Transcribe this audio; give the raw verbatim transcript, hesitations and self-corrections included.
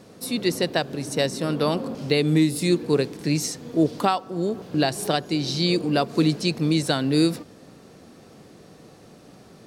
Suite de cette appréciation, donc, des mesures correctrices au cas où la stratégie ou la politique mise en œuvre